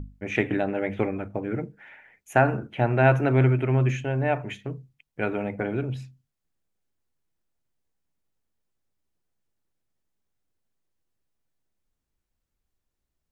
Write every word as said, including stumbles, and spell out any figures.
şekillendirmek zorunda kalıyorum. Sen kendi hayatında böyle bir duruma düşünerek ne yapmıştın? Biraz örnek verebilir misin?